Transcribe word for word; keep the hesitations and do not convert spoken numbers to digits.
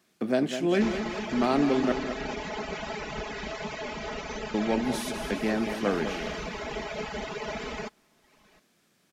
Eventually, man will never once again flourish.